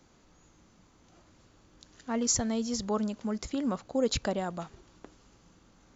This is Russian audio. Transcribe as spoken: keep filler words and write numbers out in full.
алиса найди сборник мультфильмов курочка ряба